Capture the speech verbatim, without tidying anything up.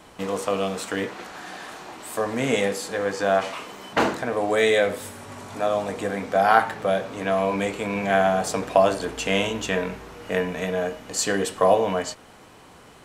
needles out on the street. For me, it's, it was a, kind of a way of not only giving back, but you know, making uh, some positive change in, in, in a, a serious problem. I